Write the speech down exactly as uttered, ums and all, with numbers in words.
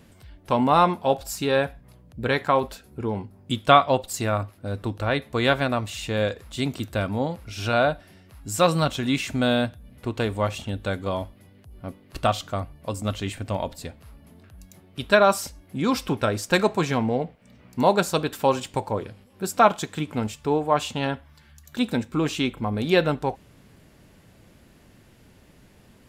to mam opcję Breakout Room. I ta opcja tutaj pojawia nam się dzięki temu, że zaznaczyliśmy tutaj właśnie tego ptaszka, odznaczyliśmy tą opcję. I teraz już tutaj z tego poziomu mogę sobie tworzyć pokoje. Wystarczy kliknąć tu właśnie, kliknąć plusik, mamy jeden pokój.